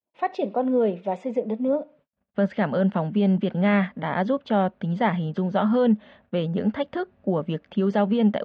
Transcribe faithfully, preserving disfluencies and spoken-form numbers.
phát triển con người và xây dựng đất nước. Vâng, cảm ơn phóng viên Việt Nga đã giúp cho thính giả hình dung rõ hơn về những thách thức của việc thiếu giáo viên tại